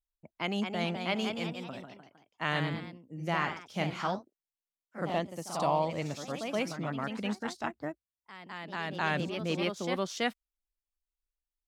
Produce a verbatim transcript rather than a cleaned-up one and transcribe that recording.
anything, anything any, any input, input um, that, that can help prevent the stall in the first place from a marketing perspective. Um, um, maybe, maybe it's a little shift